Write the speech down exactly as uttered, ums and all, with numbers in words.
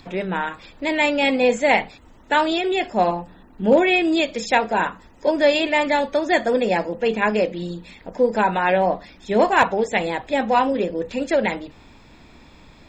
အတွင်းမှာနှစ်နိုင်ငံနယ်စပ်တောင်ရင်းမြစ်ခေါ်မိုးရေးမြစ်တစ်လျှောက်ကကုန်သွယ်ရေးလမ်းကြောင်းသုံးဆယ်သုံးနေရာကိုပိတ်ထားခဲ့ပြီးအခုအခါမှာတော့ရောဂါပိုးဆိုင်ရာပြန့်ပွားမှုတွေကိုထိန်းချုပ်နိုင်ပြီ